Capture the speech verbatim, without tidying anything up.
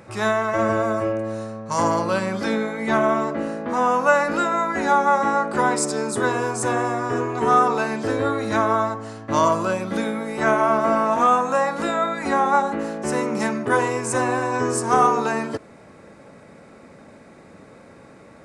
again. Hallelujah, hallelujah, Christ is risen. Hallelujah, hallelujah, hallelujah, sing him praises. Hallelujah.